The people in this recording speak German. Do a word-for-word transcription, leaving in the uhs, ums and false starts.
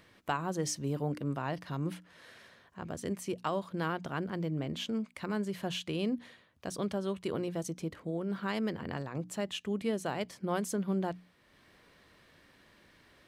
Basiswährung im Wahlkampf. Aber sind sie auch nah dran an den Menschen? Kann man sie verstehen? Das untersucht die Universität Hohenheim in einer Langzeitstudie seit neunzehnhundert.